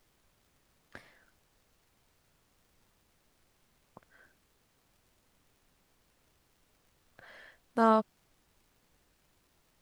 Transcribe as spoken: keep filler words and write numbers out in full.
나